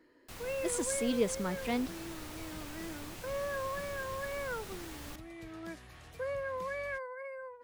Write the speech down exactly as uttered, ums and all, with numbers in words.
This is serious, my friend.